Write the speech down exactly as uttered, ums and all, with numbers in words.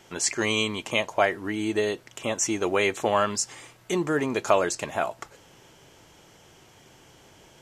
on the screen, you can't quite read it, can't see the waveforms, inverting the colors can help.